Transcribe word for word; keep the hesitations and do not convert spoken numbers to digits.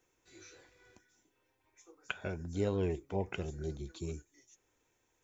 как делают покер для детей